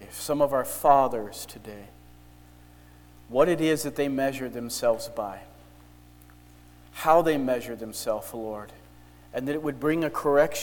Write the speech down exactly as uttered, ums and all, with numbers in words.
some of our fathers today, what it is that they measure themselves by, how they measure themselves, Lord, and that it would bring a correction